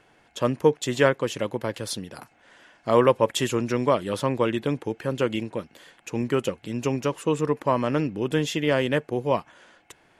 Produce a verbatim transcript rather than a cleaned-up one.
전폭 지지할 것이라고 밝혔습니다. 아울러 법치 존중과 여성 권리 등 보편적 인권, 종교적, 인종적 소수를 포함하는 모든 시리아인의 보호와